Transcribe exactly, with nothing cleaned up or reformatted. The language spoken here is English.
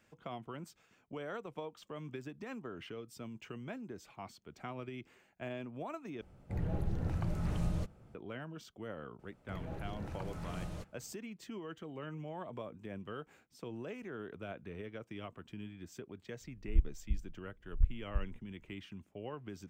conference where the folks from Visit Denver showed some tremendous hospitality, and one of the at Larimer Square, right downtown, followed by a city tour to learn more about Denver. So later that day, I got the opportunity to sit with Jesse Davis. He's the Director of P R and Communication for Visit